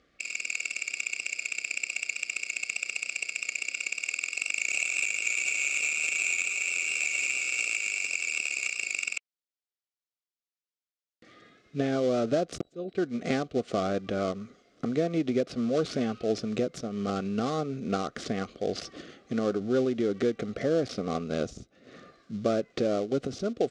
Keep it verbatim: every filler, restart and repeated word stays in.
Now uh, that's filtered and amplified. Um, I'm going to need to get some more samples and get some uh, non-Knox samples in order to really do a good comparison on this. But uh, with a simple